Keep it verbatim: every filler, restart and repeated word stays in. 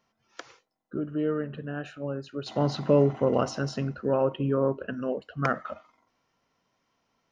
Goodyear International is responsible for licensing throughout Europe and North America.